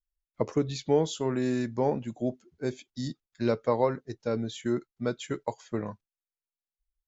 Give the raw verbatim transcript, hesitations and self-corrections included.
(Applaudissements sur les bancs du groupe F I. La parole est à Monsieur Matthieu Orphelin.